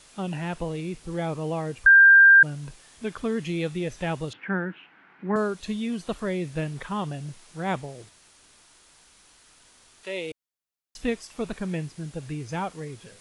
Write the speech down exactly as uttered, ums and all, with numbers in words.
Unhappily, throughout a large land, the clergy of the established church were, to use the phrase then common, rabble. Day was fixed for the commencement of these outrages.